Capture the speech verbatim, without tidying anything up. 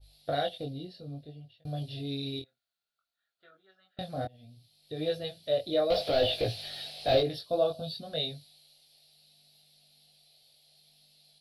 prática disso no que a gente chama de teorias da enfermagem, teorias da, é, e aulas práticas. Aí eles colocam isso no meio.